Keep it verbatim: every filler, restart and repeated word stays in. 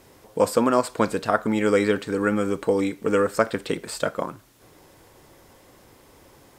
while someone else points a tachometer laser to the rim of the pulley where the reflective tape is stuck on.